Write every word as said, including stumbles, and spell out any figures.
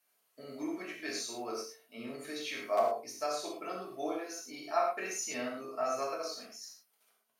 Um grupo de pessoas em um festival está soprando bolhas e apreciando as atrações.